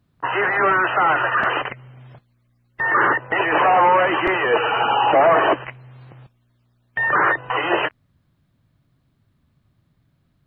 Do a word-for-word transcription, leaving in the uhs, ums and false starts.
Give you an assignment. Engine five oh eight unit. Four.